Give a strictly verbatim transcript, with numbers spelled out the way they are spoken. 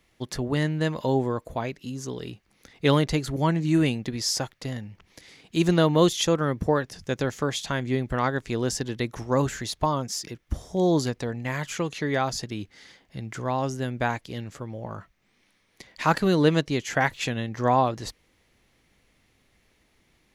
to win them over quite easily. It only takes one viewing to be sucked in. Even though most children report that their first time viewing pornography elicited a gross response, it pulls at their natural curiosity and draws them back in for more. How can we limit the attraction and draw of this